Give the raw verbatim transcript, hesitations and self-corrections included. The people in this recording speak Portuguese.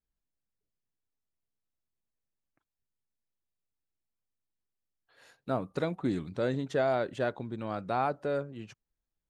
Não, tranquilo. Então a gente já, já combinou a data, a gente